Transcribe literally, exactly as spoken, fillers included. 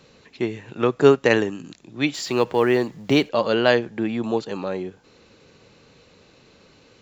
okay, local talent. Which Singaporean dead or alive do you most admire?